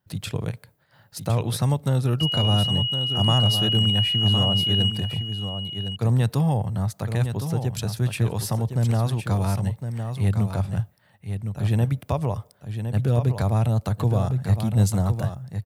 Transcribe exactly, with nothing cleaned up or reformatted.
Tý člověk. Stál u samotného zrodu kavárny a má na svědomí naši vizuální identitu. Kromě toho nás také v podstatě přesvědčil o samotném názvu kavárny, Jedno kafe. Takže nebýt Pavla, nebyla by kavárna taková, jaký dnes znáte.